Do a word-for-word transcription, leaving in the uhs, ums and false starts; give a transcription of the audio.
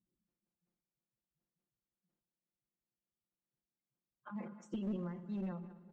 Ay, sí, me imagino.